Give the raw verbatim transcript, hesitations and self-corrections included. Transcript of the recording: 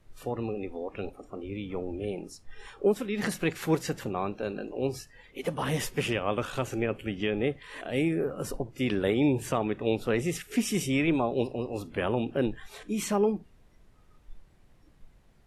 vorming en die wording van, van hierdie jong mens. Ons wil hierdie gesprek voortsit vanaand en, en ons het 'n baie spesiale gas in die ateljee, nee. Hy is op die lyn saam met ons, so hy is fisies hierdie, maar ons, ons, ons bel hom in. Hy sal hom